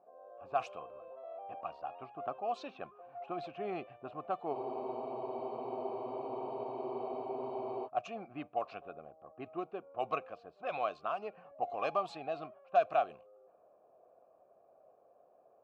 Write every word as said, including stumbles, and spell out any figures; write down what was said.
A zašto odvojeno? E pa zato što tako osjećam, što mi se čini da smo tako... A čim vi počnete da me propitujete, pobrka se sve moje znanje, pokolebam se i ne znam šta je pravilno.